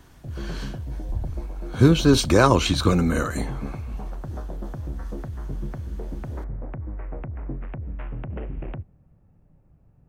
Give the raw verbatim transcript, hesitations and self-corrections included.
Who's this gal she's going to marry?